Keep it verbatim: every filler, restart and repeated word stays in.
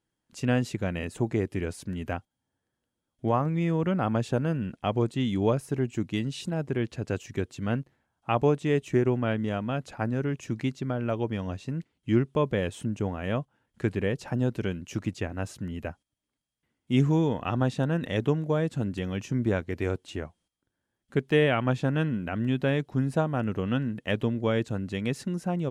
지난 시간에 소개해드렸습니다. 왕위에 오른 아마샤는 아버지 요아스를 죽인 신하들을 찾아 죽였지만 아버지의 죄로 말미암아 자녀를 죽이지 말라고 명하신 율법에 순종하여 그들의 자녀들은 죽이지 않았습니다. 이후 아마샤는 에돔과의 전쟁을 준비하게 되었지요. 그때 아마샤는 남유다의 군사만으로는 에돔과의 전쟁에 승산이